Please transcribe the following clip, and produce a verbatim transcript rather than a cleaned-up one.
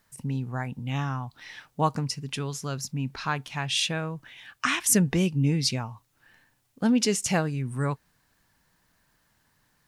with me right now. Welcome to the Jules Loves Me podcast show. I have some big news, y'all. Let me just tell you real